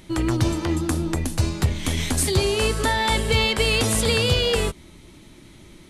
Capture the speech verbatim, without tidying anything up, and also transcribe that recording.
Sleep, my baby, sleep.